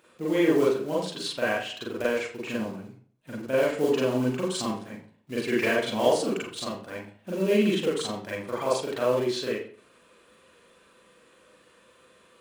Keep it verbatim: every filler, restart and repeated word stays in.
The waiter was at once dispatched to the bashful gentleman, and the bashful gentleman took something. Mister Jackson also took something, and the ladies took something for hospitality's sake.